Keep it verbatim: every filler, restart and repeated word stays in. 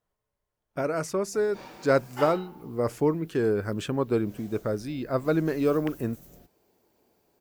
بر اساس جدول و فرمی که همیشه ما داریم توی ایده پزی، اول معیارمون